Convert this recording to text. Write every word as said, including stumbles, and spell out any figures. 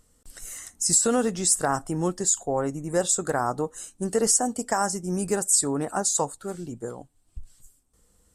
Si sono registrati in molte scuole di diverso grado interessanti casi di migrazione al software libero.